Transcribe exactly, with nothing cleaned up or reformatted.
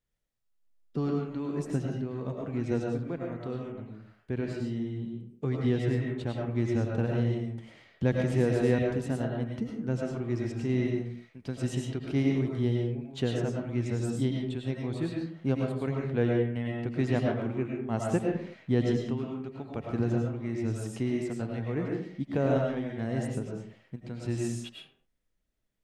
Todo el mundo está haciendo hamburguesas, pues bueno, no todo el mundo, pero sí, hoy día se ve mucha hamburguesa, tra- eh, la que se hace artesanalmente, las hamburguesas que, entonces siento que hoy día hay muchas hamburguesas y hay muchos negocios, digamos, por ejemplo, hay un evento que se llama Burger Master y allí todo el mundo comparte las hamburguesas que son las mejores y cada año hay una de estas, entonces